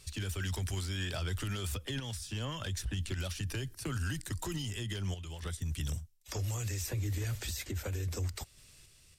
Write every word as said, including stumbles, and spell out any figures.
qu'il a fallu composer avec le neuf et l'ancien, explique l'architecte Luc Cogny également devant Jacqueline Pinon. Pour moi, les singulières puisqu'il fallait d'autres.